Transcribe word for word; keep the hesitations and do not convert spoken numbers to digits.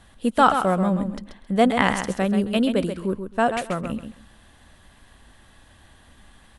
He thought for a moment, and then asked if I knew anybody who would vouch for me.